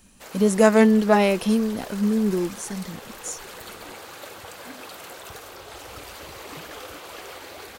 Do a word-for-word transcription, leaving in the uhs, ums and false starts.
It is governed by a king of mingled sentiments.